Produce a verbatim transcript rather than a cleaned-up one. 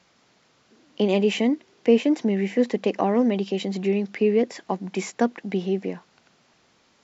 In addition, patients may refuse to take oral medications during periods of disturbed behaviour.